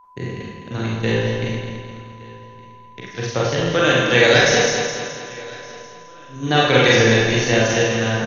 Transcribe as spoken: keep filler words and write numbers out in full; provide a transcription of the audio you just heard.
eh, no, Inter- Extraespacial, bueno, entre galaxias. No creo que se empiece a hacer una